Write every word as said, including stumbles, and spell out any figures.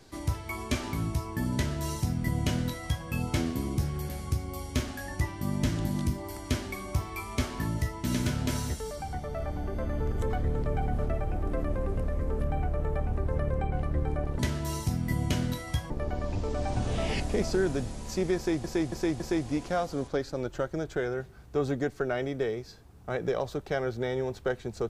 Okay, sir, the C V S A decals have been placed on the truck and the trailer. Those are good for ninety days. All right, they also count as an annual inspection, so